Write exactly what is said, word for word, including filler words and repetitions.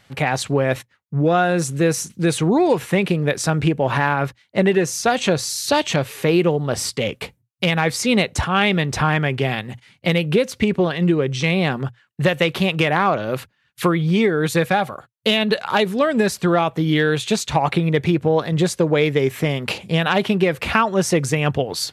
podcast with was this this rule of thinking that some people have, and it is such a such a fatal mistake. And I've seen it time and time again, and it gets people into a jam that they can't get out of for years, if ever. And I've learned this throughout the years, just talking to people and just the way they think. And I can give countless examples